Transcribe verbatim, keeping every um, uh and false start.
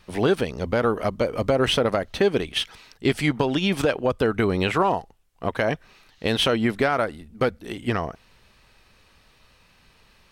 of living, a better, a, be- a better set of activities, if you believe that what they're doing is wrong, okay? And so you've got to, but, you know,